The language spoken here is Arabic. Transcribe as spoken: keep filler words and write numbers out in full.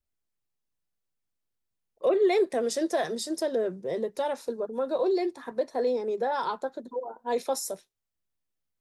قول لي انت، مش انت مش انت اللي اللي بتعرف في البرمجة، قول لي انت حبيتها ليه، يعني ده اعتقد هو هيفسر.